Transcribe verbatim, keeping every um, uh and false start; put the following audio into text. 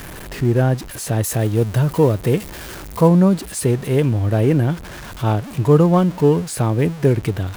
ᱯᱨᱤᱛᱷᱵᱤᱨᱟᱡᱽ ᱥᱟᱭᱥᱟᱭ ᱡᱳᱫᱽᱫᱷᱟ ᱠᱚ ᱟᱛᱮ ᱠᱚᱱᱳᱣᱡ ᱥᱮᱫ ᱮ ᱢᱚᱦᱰᱟᱭᱮᱱᱟ ᱟᱨ ᱜᱚᱲᱚᱣᱟᱱ ᱠᱚ ᱥᱟᱣ ᱮ ᱫᱟᱹᱲ ᱠᱮᱫᱟ ᱾